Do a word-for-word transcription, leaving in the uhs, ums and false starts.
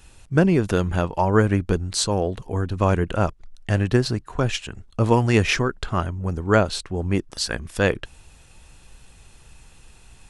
Many of them have already been sold or divided up, and it is a question of only a short time when the rest will meet the same fate.